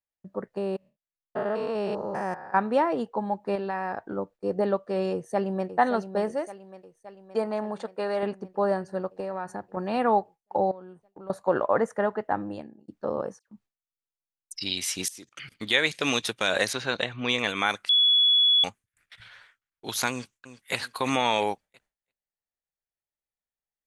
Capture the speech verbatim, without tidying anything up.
porque eh, cambia y como que la lo que de lo que se alimentan los peces tiene mucho que ver el tipo de anzuelo que vas a poner o o los colores, creo que también, y todo eso. Sí, sí, sí. Yo he visto mucho, pero eso es, es muy en el mar. Que usan, es como